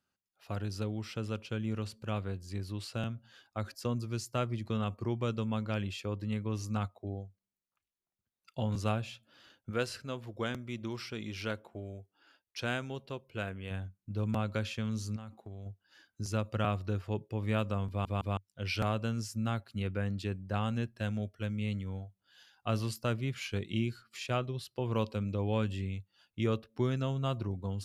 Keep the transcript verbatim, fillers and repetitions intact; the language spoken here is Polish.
Faryzeusze zaczęli rozprawiać z Jezusem, a chcąc wystawić Go na próbę, domagali się od Niego znaku. On zaś westchnął w głębi duszy i rzekł: czemu to plemię domaga się znaku? Zaprawdę powiadam wam, żaden znak nie będzie dany temu plemieniu. A zostawiwszy ich, wsiadł z powrotem do łodzi i odpłynął na drugą